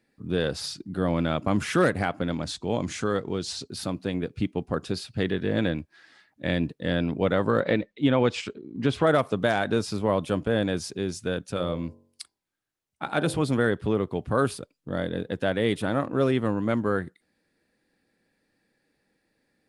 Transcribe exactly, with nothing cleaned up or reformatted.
this growing up. I'm sure it happened in my school. I'm sure it was something that people participated in and, and, and whatever. And, you know, what's just right off the bat, this is where I'll jump in is, is that, um, I just wasn't a very political person, right? At, at that age, I don't really even remember